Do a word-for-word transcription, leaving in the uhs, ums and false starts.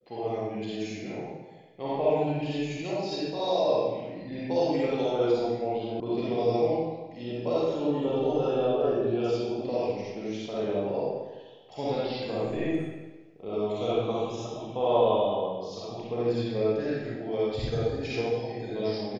pour un budget étudiant. Et en parlant de budget étudiant, c'est pas, il n'est pas obligatoire, par exemple, quand je dis l'hôtel Noix-d'Amande, il n'est pas très obligatoire d'aller là-bas et de déverser beaucoup d'argent. Tu peux juste aller là-bas, prendre un petit café. Euh, enfin, le café, ça coûte pas, ça coûte pas les yeux de la tête. Du coup, un petit café, tu vas profiter de la journée.